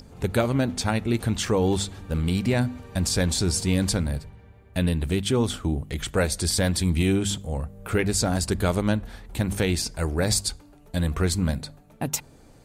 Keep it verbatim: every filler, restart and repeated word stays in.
The government tightly controls the media and censors the internet, and individuals who express dissenting views or criticize the government can face arrest and imprisonment.